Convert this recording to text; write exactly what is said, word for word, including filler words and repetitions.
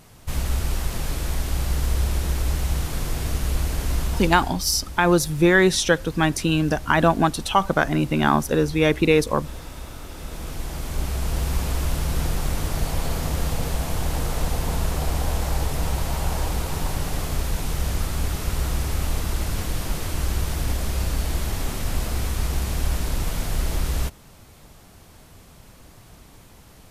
Nothing else. I was very strict with my team that I don't want to talk about anything else. It is V I P days or